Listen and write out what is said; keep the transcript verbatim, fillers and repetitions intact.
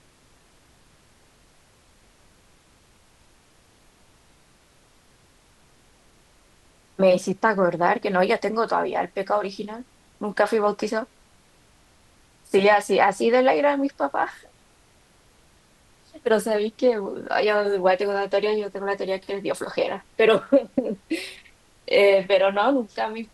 Me hiciste acordar que no, ya tengo todavía el pecado original. Nunca fui bautizado. Sí, así, así de la ira de mis papás. Pero sabéis que uh, yo igual tengo una teoría, yo tengo la teoría que les dio flojera. Pero, eh, pero no, nunca mis